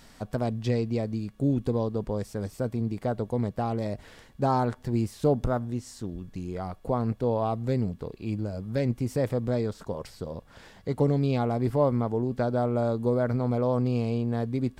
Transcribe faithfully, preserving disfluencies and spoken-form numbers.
la tragedia di Cutro dopo essere stato indicato come tale da altri sopravvissuti a quanto avvenuto il ventisei febbraio scorso. Economia, la riforma voluta dal governo Meloni è in